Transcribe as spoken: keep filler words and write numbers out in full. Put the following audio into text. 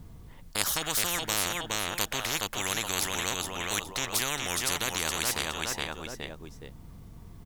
এশ বছৰ বা ততোধিক পুৰণি গছবোৰক ঐতিহ্যৰ মৰ্যাদা দিয়া হৈছে।